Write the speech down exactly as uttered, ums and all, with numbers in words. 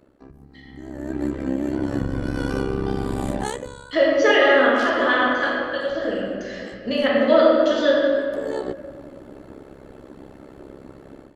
很吓人啊！他他他他就是很厉害，不过就是